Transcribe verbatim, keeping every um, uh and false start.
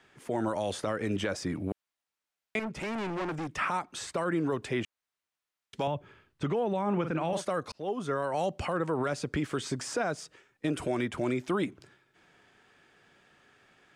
former All-Star in Jesse, maintaining one of the top starting rotations ball to go along with an All-Star closer are all part of a recipe for success in twenty twenty-three.